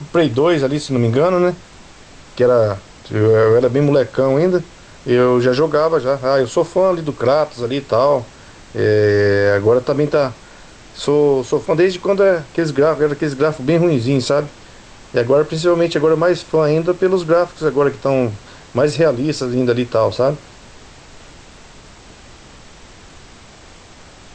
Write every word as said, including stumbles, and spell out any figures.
Play dois ali, se não me engano, né? Que era... Eu, eu era bem molecão ainda. Eu já jogava já. Ah, eu sou fã ali do Kratos ali e tal. É, agora também tá... Sou, sou fã desde quando é aqueles gráficos, era aqueles gráficos bem ruinzinhos, sabe? E agora, principalmente, agora mais fã ainda pelos gráficos agora que estão mais realistas ainda ali e tal, sabe?